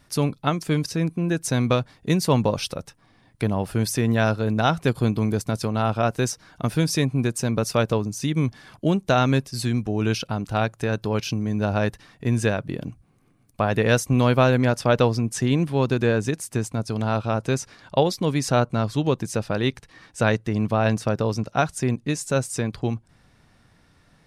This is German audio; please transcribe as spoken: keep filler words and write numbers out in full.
am fünfzehnten Dezember in Sombor statt. Genau fünfzehn Jahre nach der Gründung des Nationalrates am fünfzehnten Dezember zweitausendsieben und damit symbolisch am Tag der deutschen Minderheit in Serbien. Bei der ersten Neuwahl im Jahr zweitausendzehn wurde der Sitz des Nationalrates aus Novi Sad nach Subotica verlegt. Seit den Wahlen zweitausendachtzehn ist das Zentrum